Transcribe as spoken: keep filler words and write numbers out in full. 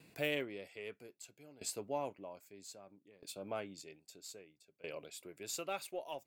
area here, but to be honest, the wildlife is um yeah, it's amazing to see, to be honest with you. So that's what I've